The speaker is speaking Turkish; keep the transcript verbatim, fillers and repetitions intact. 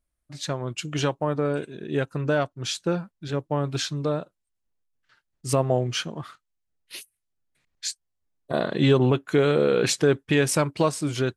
Gideceğim onu. Çünkü Japonya'da e, yakında yapmıştı. Japonya dışında zam olmuş ama. İşte, e, yıllık e, işte P S N Plus ücret